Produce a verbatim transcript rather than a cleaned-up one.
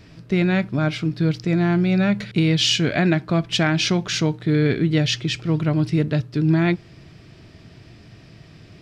városunk történelmének, és ennek kapcsán sok-sok ügyes kis programot hirdettünk meg.